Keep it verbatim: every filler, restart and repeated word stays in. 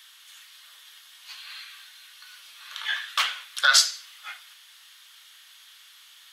Test.